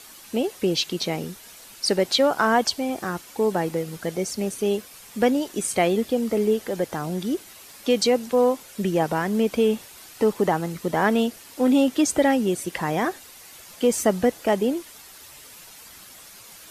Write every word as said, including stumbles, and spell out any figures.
میں پیش کی جائیں۔ سو بچوں، آج میں آپ کو بائبل مقدس میں سے بنی اسرائیل کے متعلق بتاؤں گی کہ جب وہ بیابان میں تھے تو خداوند خدا نے انہیں کس طرح یہ سکھایا کہ سبت کا دن